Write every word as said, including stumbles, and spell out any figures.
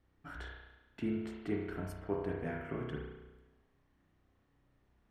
Die Wacht dient dem Transport der Bergleute.